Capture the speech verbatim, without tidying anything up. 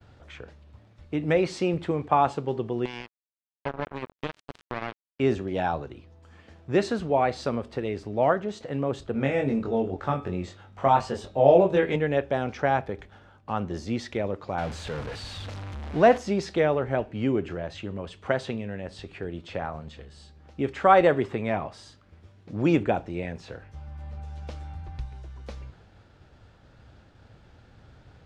It may seem too impossible to believe that what we have just described is reality. This is why some of today's largest and most demanding global companies process all of their internet-bound traffic on the Zscaler cloud service. Let Zscaler help you address your most pressing internet security challenges. You've tried everything else. We've got the answer.